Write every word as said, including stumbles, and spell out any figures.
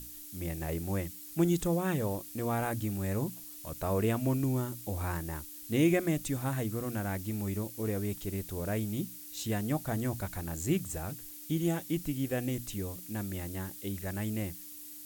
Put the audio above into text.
mĩena ĩmwe. Mũnyito wayo nĩ wa rangi mwerũ o ta ũrĩa mũnua ũhana. Nĩ igemetio haha igũrũ na rangi mũirũ ũrĩa wĩkĩrĩtwo raini cia nyoka nyoka kana zigzag iria itigithanĩtio na mĩanya ĩiganaine.